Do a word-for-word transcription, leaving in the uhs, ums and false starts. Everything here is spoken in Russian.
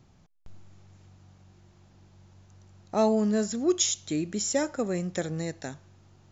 а он озвучьте и без всякого интернета